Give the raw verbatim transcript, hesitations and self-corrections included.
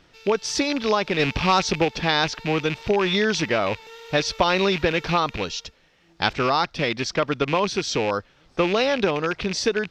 What seemed like an impossible task more than four years ago has finally been accomplished. After Octay discovered the mosasaur, the landowner considered